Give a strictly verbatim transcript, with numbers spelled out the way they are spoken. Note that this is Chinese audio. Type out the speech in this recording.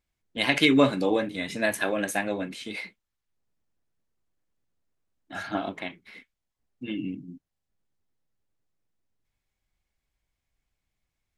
你还可以问很多问题，现在才问了三个问题。OK，嗯嗯嗯